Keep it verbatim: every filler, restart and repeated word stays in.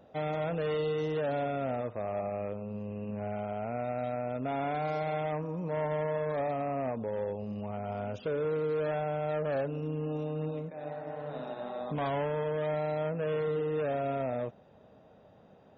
A Ni Phật. Nam mô Bổn Sư Thích Mâu